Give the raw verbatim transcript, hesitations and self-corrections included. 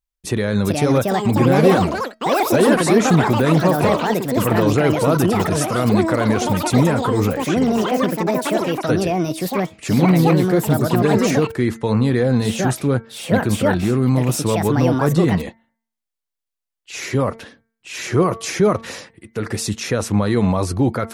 материального тела мгновенно. А я все еще никуда не попал. И продолжаю падать в этой странной кромешной тьме окружающей. Почему меня никак не покидает четкое и вполне реальное чувство неконтролируемого свободного падения? Черт, черт, черт! И только сейчас в моем мозгу, как